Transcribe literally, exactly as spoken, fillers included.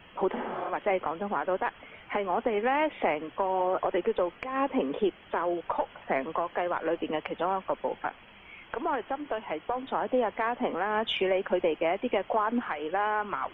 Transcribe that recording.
普通話或者係廣東話都得。係我哋咧成個我哋叫做家庭協奏曲成個計劃裏邊嘅其中一個部分。咁我哋針對係幫助一啲嘅家庭啦，處理佢哋嘅一啲嘅關係啦、矛